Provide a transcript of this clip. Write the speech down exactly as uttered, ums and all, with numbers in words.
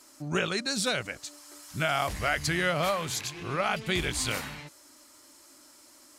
really deserve it. Now, back to your host, Rod Peterson.